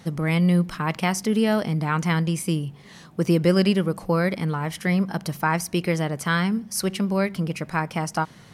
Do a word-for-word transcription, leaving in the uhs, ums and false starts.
the brand new podcast studio in downtown D C. With the ability to record and live stream up to five speakers at a time, Switching Board can get your podcast off.